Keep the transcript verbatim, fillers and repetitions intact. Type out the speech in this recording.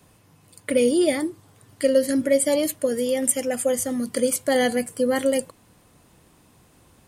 Creían que los empresarios podían ser la fuerza motriz para reactivar la economía.